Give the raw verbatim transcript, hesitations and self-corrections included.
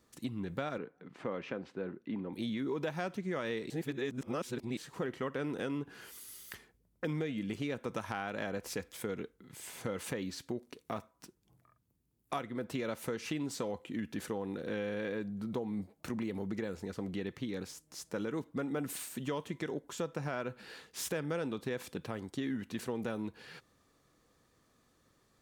innebär för tjänster inom E U. Och det här tycker jag är självklart en, en, en möjlighet att det här är ett sätt för, för Facebook att argumentera för sin sak utifrån eh, de problem och begränsningar som G D P R ställer upp. Men, men f- jag tycker också att det här stämmer ändå till eftertanke utifrån den